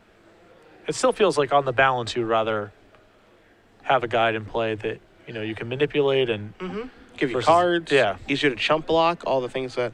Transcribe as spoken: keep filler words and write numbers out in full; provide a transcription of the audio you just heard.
it still feels like on the balance you'd rather have a guide in play that, you know, you can manipulate and mm-hmm. give you versus, cards, yeah, easier to chump block, all the things that